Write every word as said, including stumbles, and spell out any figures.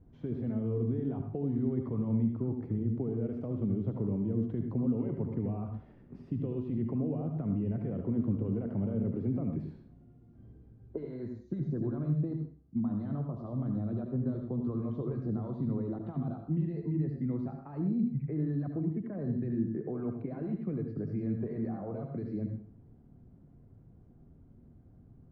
Senador, del apoyo económico que puede dar Estados Unidos a Colombia, ¿usted cómo lo ve? Porque va, si todo sigue como va, también a quedar con el control de la Cámara de Representantes. Eh, sí, seguramente mañana o pasado mañana ya tendrá el control no sobre el Senado, sino de la Cámara. Mire, mire, Espinosa, ahí el, la política del, del, o lo que ha dicho el expresidente, el ahora presidente